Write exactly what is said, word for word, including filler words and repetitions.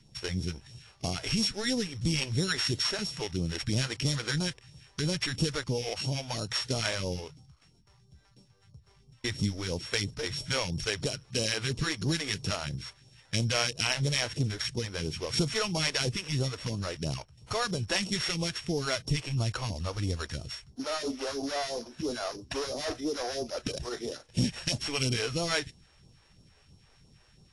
things. And uh, he's really being very successful doing this behind the camera. They're not, they're not your typical Hallmark style, if you will, faith-based films. They've got, uh, they're pretty gritty at times. And uh, I'm going to ask him to explain that as well. So if you don't mind, I think he's on the phone right now. Corbin, thank you so much for uh, taking my call. Nobody ever does. No, well, you know, we're hard to get a hold of, but we're here. That's what it is. All right.